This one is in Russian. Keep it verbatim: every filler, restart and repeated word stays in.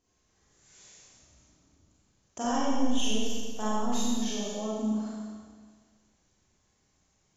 тайная жизнь домашних животных